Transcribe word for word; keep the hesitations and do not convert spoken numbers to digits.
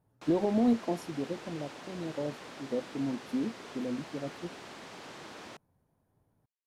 Le roman est considéré comme la première œuvre ouverte au mots Dieu de la littérature.